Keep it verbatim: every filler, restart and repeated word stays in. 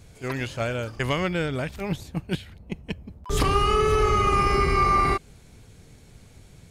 Mission gescheitert. Hier wollen wir eine leichtere Mission spielen.